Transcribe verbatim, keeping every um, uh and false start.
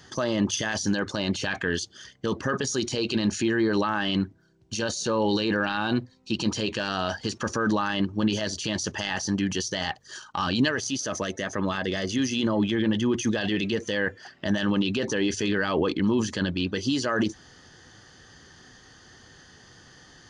playing chess and they're playing checkers, he'll purposely take an inferior line just so later on he can take uh, his preferred line when he has a chance to pass and do just that. Uh, you never see stuff like that from a lot of guys. Usually, you know, you're going to do what you got to do to get there, and then when you get there, you figure out what your move's going to be. But he's already